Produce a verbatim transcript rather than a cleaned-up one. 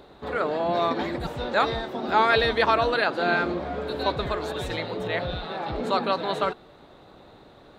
Prøve å... Ja. ja, eller vi har allerede fått en forhåndsbestilling på tre. Så akkurat nå så har